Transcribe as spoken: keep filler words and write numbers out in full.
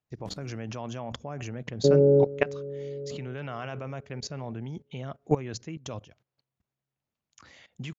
C'est pour ça que je mets Georgia en trois et que je mets Clemson en quatre, ce qui nous donne un Alabama-Clemson en demi et un Ohio State-Georgia. Du